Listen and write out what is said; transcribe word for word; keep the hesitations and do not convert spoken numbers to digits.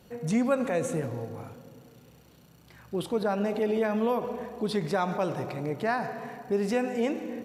जीवन कैसे होगा, उसको जानने के लिए हम लोग कुछ एग्जाम्पल देखेंगे। क्या? Present in